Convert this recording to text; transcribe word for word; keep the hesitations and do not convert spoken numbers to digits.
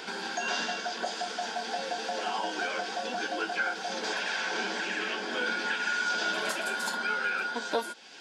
Now we are cooking with you. What the f